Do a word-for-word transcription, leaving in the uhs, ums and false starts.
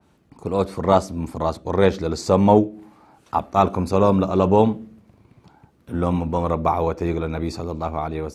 كلوت في الراس من في الراس قريش للسمو أبطالكم سلام لألبهم اللهم بمربع وتيق للنبي صلى الله عليه وسلم